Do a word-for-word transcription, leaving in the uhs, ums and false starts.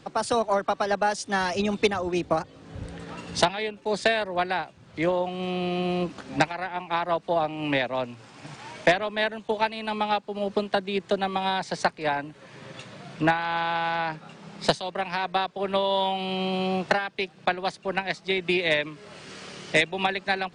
Papasok or papalabas na inyong pinauwi pa? Sa ngayon po sir, wala. Yung nakaraang araw po ang meron. Pero meron po kanina mga pumupunta dito ng mga sasakyan na sa sobrang haba po nung traffic paluwas po ng S J D M, eh bumalik na lang